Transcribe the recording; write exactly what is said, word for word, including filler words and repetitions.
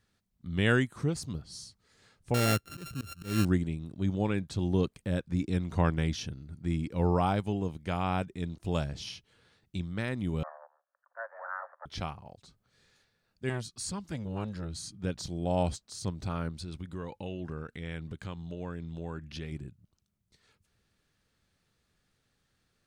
Merry Christmas. For our Christmas Day reading, we wanted to look at the incarnation, the arrival of God in flesh, Emmanuel, a child. There's something wondrous that's lost sometimes as we grow older and become more and more jaded.